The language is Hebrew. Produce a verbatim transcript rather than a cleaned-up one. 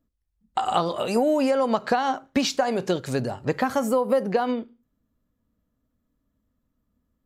הוא יהיה לו מכה פי שתיים יותר כבדה. וככה זה עובד גם